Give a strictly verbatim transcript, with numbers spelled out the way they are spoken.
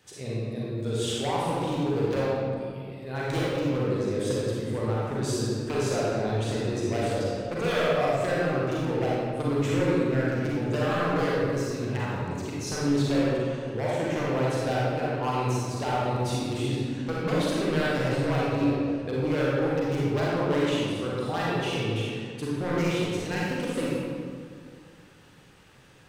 And, and the swath of people that don't, and I get people are busy, I've said this before, I'm not criticizing, I understand busy lifestyles, but there are a fair number of people, like the majority of American people, that aren't aware that this is even happening. It's getting some newspaper, Wall Street Journal writes about it, got an audience that's dialed into issues, but most of America has no idea that we are going to do reparations for climate change to poor nations. And I think if they